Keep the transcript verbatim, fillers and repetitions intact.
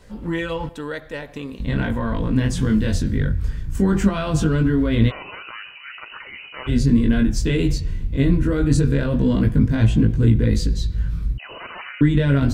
real direct-acting antiviral, and that's remdesivir. Four trials are underway in in the United States, and drug is available on a compassionate plea basis. Readout on